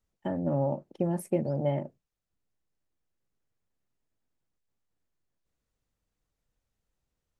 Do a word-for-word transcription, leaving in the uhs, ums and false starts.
あの、来ますけどね。